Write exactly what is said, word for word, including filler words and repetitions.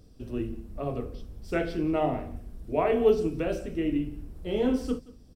Others. Section nine. Why was investigating and